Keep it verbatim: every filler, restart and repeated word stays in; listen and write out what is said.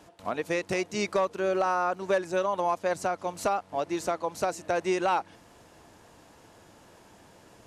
En effet, Tahiti contre la Nouvelle-Zélande, on va faire ça comme ça, on va dire ça comme ça, c'est-à-dire là.